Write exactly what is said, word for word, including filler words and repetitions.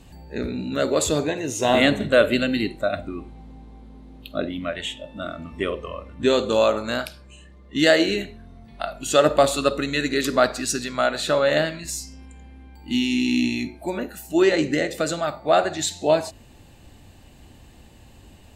um negócio organizado. Dentro da Vila Militar do, ali em Marechal, na, no Deodoro. Deodoro, né? E aí a senhora passou da primeira igreja batista de Marechal Hermes. E como é que foi a ideia de fazer uma quadra de esportes?